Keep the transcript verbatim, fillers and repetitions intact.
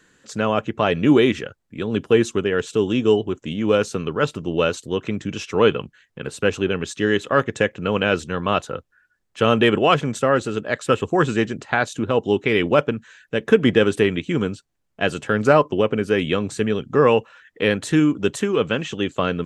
to now occupy New Asia, the only place where they are still legal, with the U S and the rest of the West looking to destroy them, and especially their mysterious architect known as Nirmata. John David Washington stars as an ex-Special Forces agent tasked to help locate a weapon that could be devastating to humans. As it turns out, the weapon is a young simulant girl, and two, the two eventually find